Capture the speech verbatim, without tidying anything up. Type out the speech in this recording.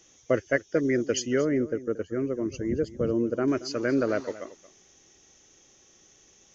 Perfecta ambientació i interpretacions aconseguides per a un drama excel·lent de l'època.